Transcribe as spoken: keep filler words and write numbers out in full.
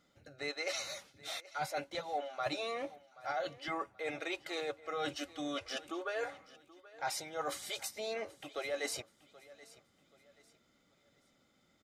de, de, a Santiago Marín, a Your Enrique Pro YouTube, YouTuber, a señor Fixting, tutoriales y